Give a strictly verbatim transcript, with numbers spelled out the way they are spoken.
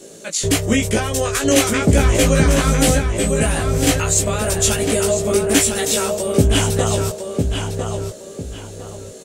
We got one, I know I got hit with a hot one. I spot him, tryna get low, but he bitchin' that chopper.